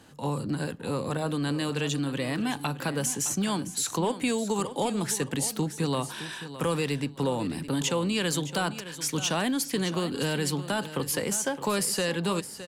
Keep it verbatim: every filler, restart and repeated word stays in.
o, o radu na neodređeno vrijeme, a kada se s njom sklopio ugovor, odmah se pristupilo provjeri diplome. Znači, ovo nije rezultat slučajnosti, nego rezultat procesa koje se redovito